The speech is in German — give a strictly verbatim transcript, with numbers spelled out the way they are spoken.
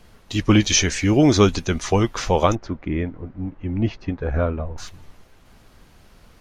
Die politische Führung sollte dem Volk voranzugehen und ihm nicht hinterherlaufen.